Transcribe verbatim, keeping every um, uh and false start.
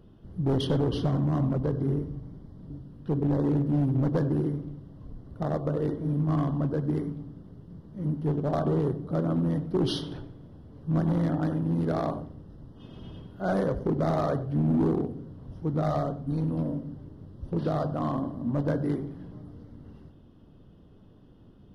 बेशर शामा मददे, क़िबला-ए-दी मददे, काबा-ए-ईमा मददे, इंतज़ारे करम तुस्त मने आईनीरा। ऐ खुदा जियो, खुदा दीनो, खुदा दां मददे।